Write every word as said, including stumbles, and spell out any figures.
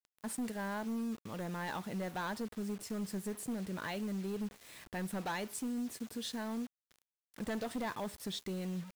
Massengraben oder mal auch in der Warteposition zu sitzen und dem eigenen Leben beim Vorbeiziehen zuzuschauen und dann doch wieder aufzustehen